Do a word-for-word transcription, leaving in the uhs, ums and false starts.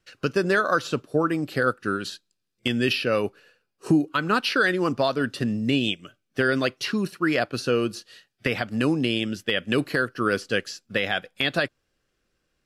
But then there are supporting characters in this show who I'm not sure anyone bothered to name. They're in like two, three episodes. They have no names. They have no characteristics. They have anti